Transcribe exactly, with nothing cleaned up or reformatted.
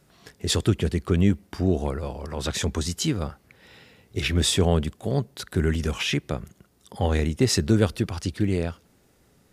et surtout qui ont été connus pour leur, leurs actions positives. Et je me suis rendu compte que le leadership, en réalité, c'est deux vertus particulières.